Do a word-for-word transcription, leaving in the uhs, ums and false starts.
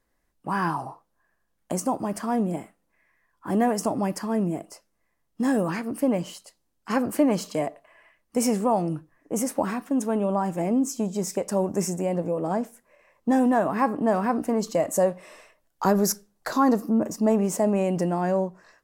wow, it's not my time yet. I know it's not my time yet. No, I haven't finished. I haven't finished yet. This is wrong. Is this what happens when your life ends? You just get told this is the end of your life? No, no, I haven't, no, I haven't finished yet. So I was kind of maybe semi in denial,